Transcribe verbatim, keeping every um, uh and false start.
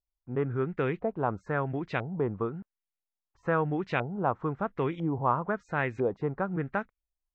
nên hướng tới cách làm S E O mũ trắng bền vững. S E O mũ trắng là phương pháp tối ưu hóa website dựa trên các nguyên tắc